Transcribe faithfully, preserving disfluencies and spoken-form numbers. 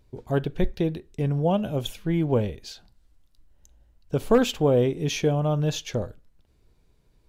are depicted in one of three ways. The first way is shown on this chart.